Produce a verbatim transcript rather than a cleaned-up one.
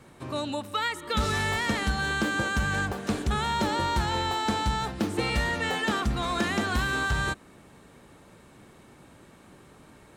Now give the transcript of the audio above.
Como faz com ela? Oh, se é melhor com ela.